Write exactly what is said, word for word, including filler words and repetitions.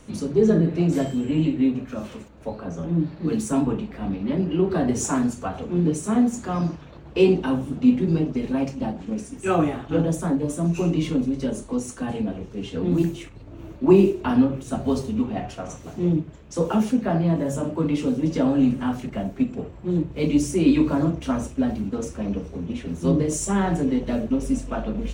So these are the things that we really, really try to focus on mm-hmm. when somebody comes in. And look at the science part. When the science come in, uh, did we make the right diagnosis? Oh yeah. You understand? There are some conditions which has caused scarring alopecia, mm-hmm. which we are not supposed to do hair transplant. Mm. So African hair, there are some conditions which are only in African people. Mm. And you see, you cannot transplant in those kind of conditions. So mm. the science and the diagnosis part of it